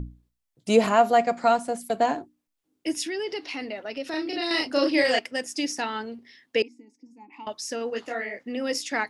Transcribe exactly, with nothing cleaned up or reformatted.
Do you have like a process for that? It's really dependent. Like if I'm gonna go here, like let's do song basis because that helps. So with our newest track,